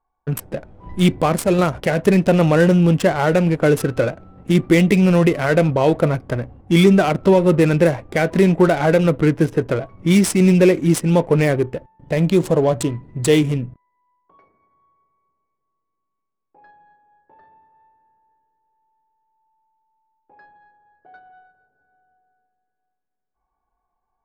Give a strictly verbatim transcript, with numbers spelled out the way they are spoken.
ಅನ್ಸುತ್ತೆ. ಈ ಪಾರ್ಸಲ್ನ ಕ್ಯಾಥರಿನ್ ತನ್ನ ಮರಣದ ಮುಂಚೆ ಆಡಮ್ಗೆ ಕಳಿಸಿರ್ತಾಳೆ. ಈ ಪೇಂಟಿಂಗ್ ನ ನೋಡಿ ಆಡಮ್ ಭಾವುಕನಾಗ್ತಾನೆ. ಇಲ್ಲಿಂದ ಅರ್ಥವಾಗೋದೇನಂದ್ರೆ ಕ್ಯಾಥರಿನ್ ಕೂಡ ಆಡಮ್ ನ ಪ್ರೀತಿಸ್ತಿರ್ತಾಳೆ. ಈ ಸೀನಿಂದಲೇ ಈ ಸಿನಿಮಾ ಕೊನೆ ಆಗುತ್ತೆ. Thank you for watching. Jai Hind.